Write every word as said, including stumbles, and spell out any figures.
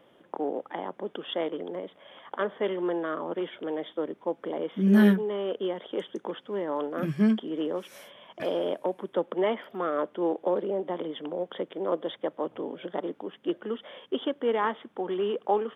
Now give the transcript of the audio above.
από τους Έλληνες, αν θέλουμε να ορίσουμε ένα ιστορικό πλαίσιο, ναι. είναι οι αρχές του εικοστού αιώνα mm-hmm. κυρίως, ε, όπου το πνεύμα του οριενταλισμού, ξεκινώντας και από τους γαλλικούς κύκλους, είχε επηρεάσει πολύ όλους